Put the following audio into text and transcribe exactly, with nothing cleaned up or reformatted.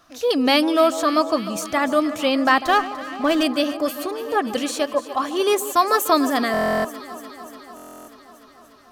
के मैङ्गलोरसम्मको भिस्टाडोम ट्रेनबाट मैले देखेको सुन्दर दृश्यको अहिलेसम्म सम्झना